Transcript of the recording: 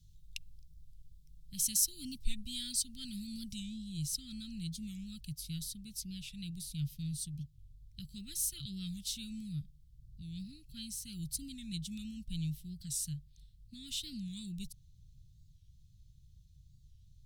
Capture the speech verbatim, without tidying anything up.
Ese so ni pebia so bɔ ne homɔden yie so onam na adwuma mu aketua so betumi ahwe na abusuafo nso bi. Ekoba se ɔwɔ ahokyere mu a ɔwɔ ho kwan sɛ otumi ne n'adwuma mu mpanyimfo kasa na ɔhwɛ mmoa obi